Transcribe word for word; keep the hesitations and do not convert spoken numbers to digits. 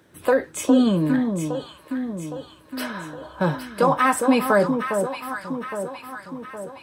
thirteen. thirteen. Don't ask me for a